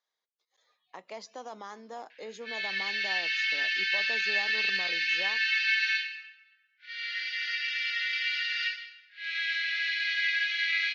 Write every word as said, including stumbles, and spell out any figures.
Aquesta demanda és una demanda extra i pot ajudar a normalitzar